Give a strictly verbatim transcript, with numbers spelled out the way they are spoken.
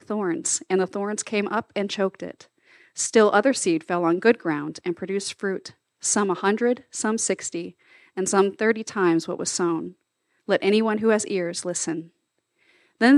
thorns, and the thorns came up and choked it. Still other seed fell on good ground and produced fruit, some a hundred, some sixty, and some thirty times what was sown. Let anyone who has ears listen. Then